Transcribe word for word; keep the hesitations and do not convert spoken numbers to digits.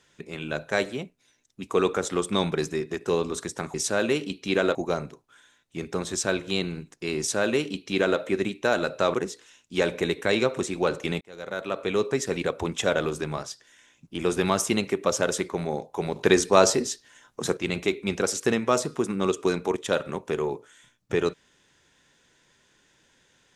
en la calle y colocas los nombres de, de todos los que están jugando. Sale y tírala jugando. Y entonces alguien eh, sale y tira la piedrita a la tabres y al que le caiga, pues igual tiene que agarrar la pelota y salir a ponchar a los demás. Y los demás tienen que pasarse como, como tres bases. O sea, tienen que, mientras estén en base, pues no los pueden ponchar, ¿no? Pero, pero